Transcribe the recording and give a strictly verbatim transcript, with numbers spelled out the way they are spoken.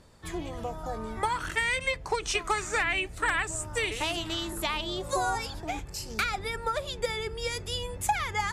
تونیم بکنیم. ما خیلی کوچیک و ضعیف هستیم. خیلی ضعیف. وای، اره ماهی داره میاد این طرف.